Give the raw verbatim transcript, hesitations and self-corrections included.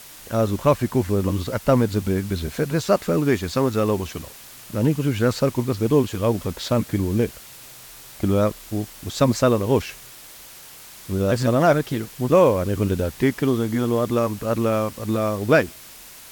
אז הוא חפי כופר, אטם את זה בזה. וסטף על רשת, שם את זה על האור שלו. ואני חושב שזה היה סל כל כך גדול, שראו לך סל כאילו עולה. כאילו הוא שם סל על הראש. איזה סל ענק, כאילו? לא, אני יכול לדעתי, כאילו זה הגיע לו עד לרגליים.